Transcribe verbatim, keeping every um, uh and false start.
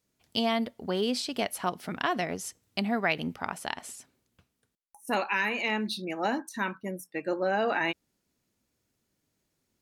and ways she gets help from others in her writing process. So I am Jamila Tompkins Bigelow. I